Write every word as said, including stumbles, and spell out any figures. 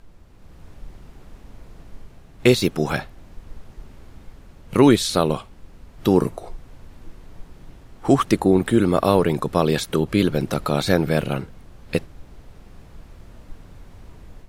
Esipuhe. Ruissalo, Turku. Huhtikuun kylmä aurinko paljastuu pilven takaa sen verran,